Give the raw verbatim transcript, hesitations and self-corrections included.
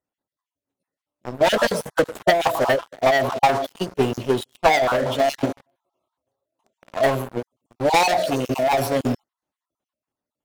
What is the profit of our keeping his charge and of walking as in